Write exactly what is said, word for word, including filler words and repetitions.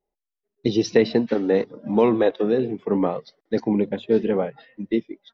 Existeixen també molts mètodes informals de comunicació de treballs científics.